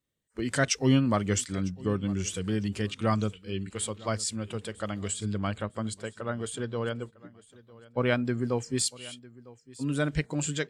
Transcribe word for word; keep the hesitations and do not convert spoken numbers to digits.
birkaç oyun var gösterilen gördüğümüz işte. Bleeding Edge, Grounded, e, Microsoft Flight Simulator tekrardan gösterildi. Minecraft Dungeons tekrardan gösterildi. Ori and the Will of Wisps. Bunun üzerine pek konuşulacak